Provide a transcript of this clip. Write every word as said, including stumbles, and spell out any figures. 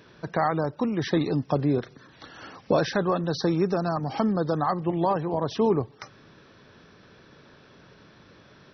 إنك على كل شيء قدير، وأشهد أن سيدنا محمدا عبد الله ورسوله